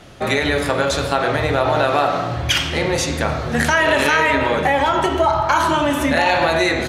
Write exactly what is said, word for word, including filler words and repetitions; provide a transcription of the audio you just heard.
גאה להיות חבר שלך במני בהמון אהבה, עם נשיקה. לחיים, לחיים, הרמתם פה אחלה מסיבה. אה, מדהים.